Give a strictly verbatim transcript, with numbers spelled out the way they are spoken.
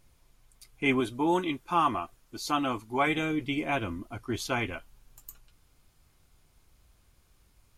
He was born in Parma, the son of Guido di Adam, a crusader.